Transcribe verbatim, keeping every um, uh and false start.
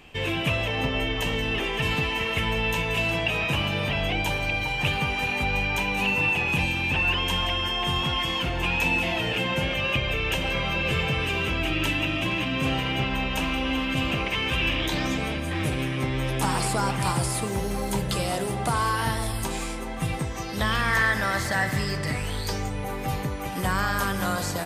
Passo a passo quero paz na nossa vida, na nossa